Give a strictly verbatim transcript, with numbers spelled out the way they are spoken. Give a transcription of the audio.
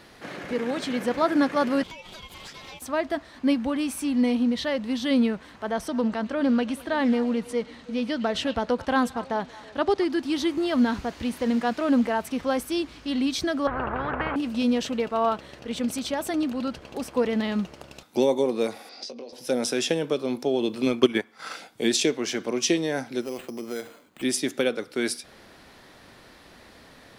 В первую очередь заплаты накладывают асфальта наиболее сильные и мешают движению. Под особым контролем магистральные улицы, где идет большой поток транспорта. Работы идут ежедневно под пристальным контролем городских властей и лично глава Евгения Шулепова. Причем сейчас они будут ускорены. Глава города собрал специальное совещание по этому поводу. Даны были исчерпывающие поручения для того, чтобы привести в порядок, то есть